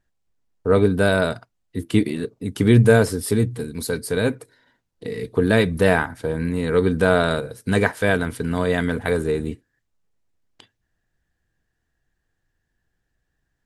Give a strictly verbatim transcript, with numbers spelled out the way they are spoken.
الراجل ده الكي- الكبير ده سلسلة مسلسلات آه، كلها إبداع، فاهمني؟ الراجل ده نجح فعلا في إن هو يعمل حاجة زي دي.